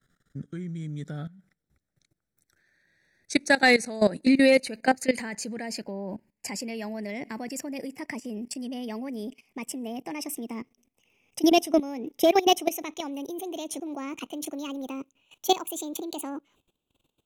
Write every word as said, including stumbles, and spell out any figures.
의미입니다. 십자가에서 인류의 죄값을 다 지불하시고 자신의 영혼을 아버지 손에 의탁하신 주님의 영혼이 마침내 떠나셨습니다. 주님의 죽음은 죄로 인해 죽을 수밖에 없는 인생들의 죽음과 같은 죽음이 아닙니다. 죄 없으신 주님께서